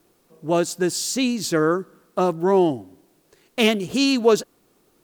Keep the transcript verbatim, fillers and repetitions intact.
was the Caesar of Rome. And he was